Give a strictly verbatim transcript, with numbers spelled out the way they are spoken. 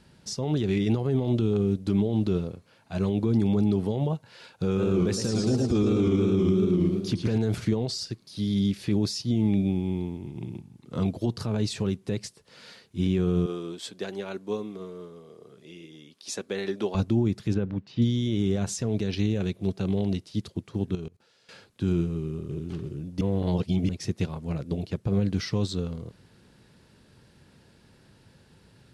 Il y avait énormément de, de monde à Langogne au mois de novembre. Euh, bah, c'est un groupe euh, qui est plein d'influence, qui fait aussi une, un gros travail sur les textes. Et euh, ce dernier album, euh, est, qui s'appelle Eldorado, est très abouti et assez engagé, avec notamment des titres autour de de, de et cetera. Voilà, donc il y a pas mal de choses.